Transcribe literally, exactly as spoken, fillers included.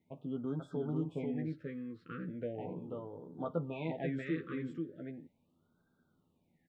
You're doing so many things. So many things and uh, and uh, मतलब मैं I used to I used to I mean